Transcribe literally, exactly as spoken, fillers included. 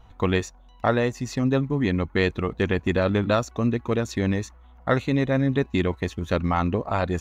miércoles a la decisión del gobierno Petro de retirarle las condecoraciones al general en retiro Jesús Armando Arias